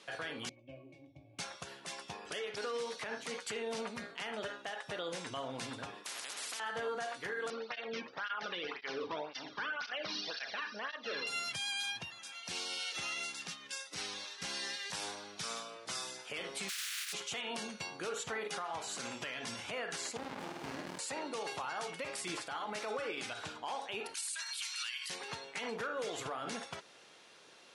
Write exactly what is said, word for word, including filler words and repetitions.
Bring you. Play a good old country tune and let that fiddle moan. I know that girl and man, you promised me to go home. Promised me to the Cotton Eye Joe. Head to chain, go straight across and then head slow. Single file, Dixie style, make a wave. All eight circulate and girls run.